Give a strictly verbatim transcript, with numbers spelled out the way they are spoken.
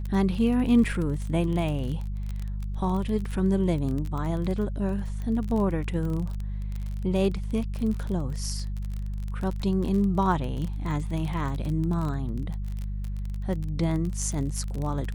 and here in truth they lay, parted from the living by a little earth and a board or two, laid thick and close, corrupting in body as they had in mind, a dense and squalid